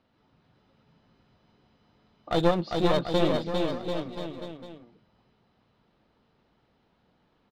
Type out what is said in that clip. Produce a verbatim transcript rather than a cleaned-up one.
I don't see a thing.